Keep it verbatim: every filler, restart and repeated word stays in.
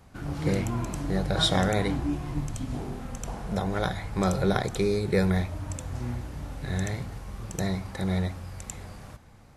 Ok, bây giờ ta xóa cái này đi, đóng nó lại, mở lại cái đường này. Đấy, đây thằng này này,